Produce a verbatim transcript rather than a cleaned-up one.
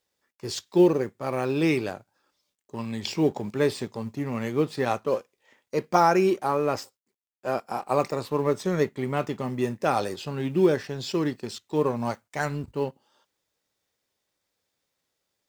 che scorre parallela con il suo complesso e continuo negoziato, è pari alla, a, alla trasformazione del climatico ambientale. Sono i due ascensori che scorrono accanto